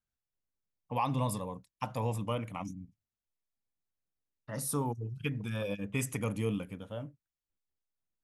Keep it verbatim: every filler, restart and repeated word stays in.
هو عنده نظره برضه، حتى وهو في البايرن كان عنده نظرة. تحسه واخد آه، تيست جارديولا كده، فاهم؟